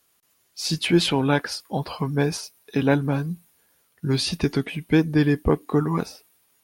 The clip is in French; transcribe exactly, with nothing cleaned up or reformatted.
Situé sur l'axe entre Metz et l'Allemagne, le site est occupé dès l'époque gauloise.